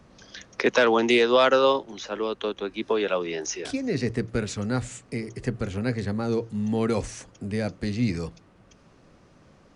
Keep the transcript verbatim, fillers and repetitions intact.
¿Qué tal? Buen día, Eduardo. Un saludo a todo tu equipo y a la audiencia. ¿Quién es este personaje, este personaje llamado Morov, de apellido?